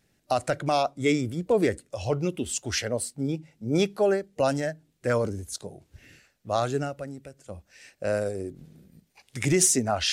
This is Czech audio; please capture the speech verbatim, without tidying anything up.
A tak má její výpověď hodnotu zkušenostní, nikoli planě teoretickou. Vážená paní Petro, kdysi náš